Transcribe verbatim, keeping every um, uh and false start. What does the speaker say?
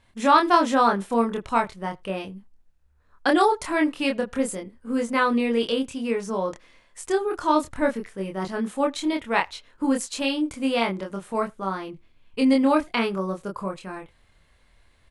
Jean Valjean formed a part of that gang. An old turnkey of the prison, who is now nearly eighty years old, still recalls perfectly that unfortunate wretch who was chained to the end of the fourth line, in the north angle of the courtyard.